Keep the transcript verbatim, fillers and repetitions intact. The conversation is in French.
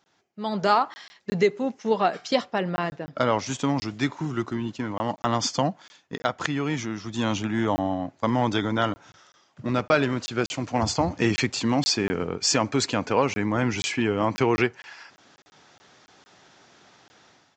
mandat de dépôt pour Pierre Palmade. Alors justement, je découvre le communiqué mais vraiment à l'instant. Et a priori, je, je vous dis, hein, j'ai lu en, vraiment en diagonale, on n'a pas les motivations pour l'instant. Et effectivement, c'est, euh, c'est un peu ce qui interroge. Et moi-même, je suis euh, interrogé.